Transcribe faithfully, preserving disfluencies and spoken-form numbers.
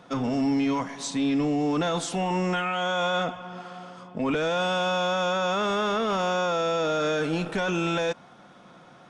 هم يحسنون صنعا أولئك الذين